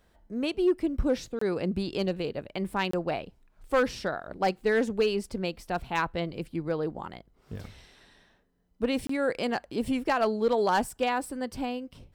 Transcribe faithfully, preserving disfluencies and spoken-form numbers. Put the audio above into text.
maybe you can push through and be innovative and find a way. For sure. Like, there's ways to make stuff happen if you really want it. Yeah. But if you're in a, if you've got a little less gas in the tank,